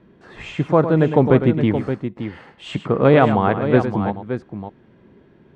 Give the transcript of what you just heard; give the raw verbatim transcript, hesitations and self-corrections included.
și foarte necompetitiv. Și că ăia mari, vezi cum